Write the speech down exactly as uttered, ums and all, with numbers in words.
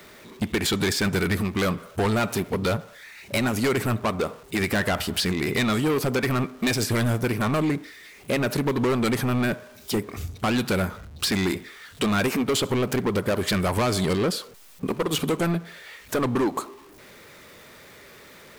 Οι περισσότεροι center ρίχνουν πλέον πολλά τρίποντα. Ένα-δυο ρίχναν πάντα, ειδικά κάποιοι ψηλοί. Ένα-δυο θα τα ρίχναν μέσα στη χρονιά, θα τα ρίχναν όλοι. Ένα τρίποντο μπορεί να το ρίχναν και παλιότερα ψηλοί. Το να ρίχνει τόσα πολλά τρίποντα κάποιος και να τα βάζει κιόλας, το πρώτος που το έκανε ήταν ο Μπρουκ.